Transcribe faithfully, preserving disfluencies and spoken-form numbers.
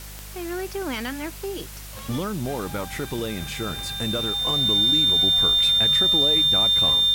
They really do land on their feet. Learn more about triple A Insurance and other unbelievable perks at triple A dot com.